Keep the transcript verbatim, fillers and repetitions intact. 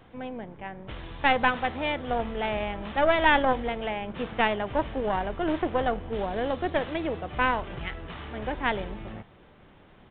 ไม่เหมือนกันไปบางประเทศลมแรงแล้วเวลาลมแรงๆจิตใจเราก็กลัวเราก็รู้สึกว่าเรากลัวแล้วเราก็จะไม่อยู่กับเป้าอย่างเงี้ยมันก็ชาเลนจ์